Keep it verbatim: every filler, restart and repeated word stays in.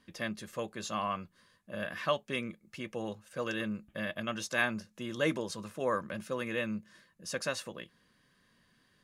We tend to focus on uh, helping people fill it in uh, and understand the labels of the form and filling it in successfully.